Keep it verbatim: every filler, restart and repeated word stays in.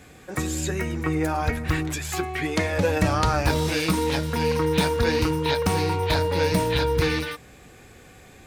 To see me, I've disappeared and I'm happy, happy, happy, happy, happy, happy.